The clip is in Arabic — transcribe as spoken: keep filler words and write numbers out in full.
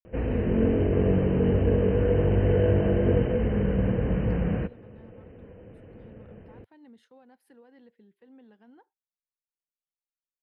غناها برضه صوته حلو أوي، أنتِ عارفة إن مش هو نفس الواد اللي في الفيلم اللي غنّى؟